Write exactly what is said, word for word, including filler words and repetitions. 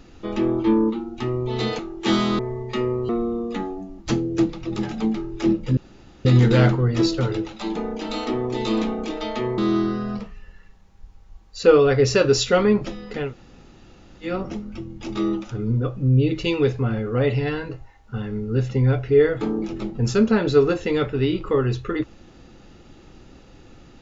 And then you're back where you started. So, like I said, the strumming kind of feel. I'm muting with my right hand. I'm lifting up here, and sometimes the lifting up of the E chord is pretty